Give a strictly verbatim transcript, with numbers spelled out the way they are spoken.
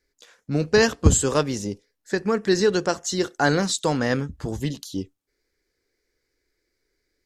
Mon père peut se raviser, faites-moi le plaisir de partir à l'instant même pour Villequier.